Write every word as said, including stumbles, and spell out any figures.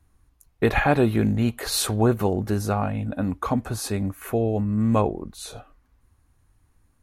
It had a unique swivel design encompassing four modes.